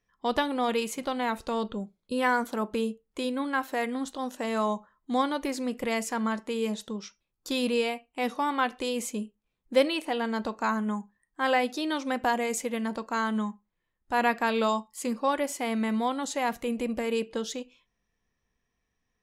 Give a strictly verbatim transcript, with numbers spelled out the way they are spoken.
Όταν γνωρίσει τον εαυτό του, οι άνθρωποι τείνουν να φέρνουν στον Θεό μόνο τις μικρές αμαρτίες τους. «Κύριε, έχω αμαρτήσει. Δεν ήθελα να το κάνω, αλλά εκείνος με παρέσυρε να το κάνω. Παρακαλώ, συγχώρεσέ με μόνο σε αυτήν την περίπτωση